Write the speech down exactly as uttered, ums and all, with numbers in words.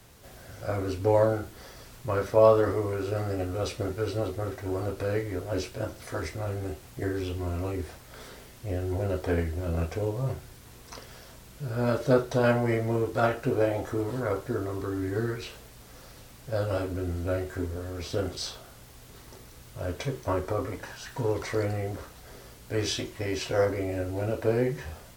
I was born, my father, who was in the investment business, moved to Winnipeg, and I spent the first nine years of my life in Winnipeg, Manitoba. Uh, at that time we moved back to Vancouver after a number of years, and I've been in Vancouver ever since. I took my public school training basically starting in Winnipeg,